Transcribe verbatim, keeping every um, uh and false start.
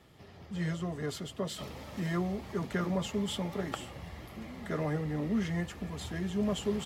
de resolver essa situação. Eu, eu quero uma solução para isso. Quero uma reunião urgente com vocês e uma solução.